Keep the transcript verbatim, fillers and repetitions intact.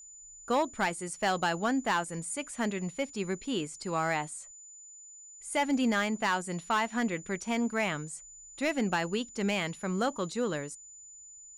Gold prices fell by one thousand six hundred fifty rupees to Rs seventy-nine thousand five hundred per ten grams, driven by weak demand from local jewelers.